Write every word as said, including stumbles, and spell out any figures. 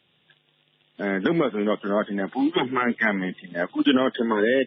အဲလုံးမဆိုတော့ကျွန်တော်ထင်တယ်ဘူးမှန်ကန်မယ်ထင်တယ်အခုကျွန်တော်ထင်ပါတယ်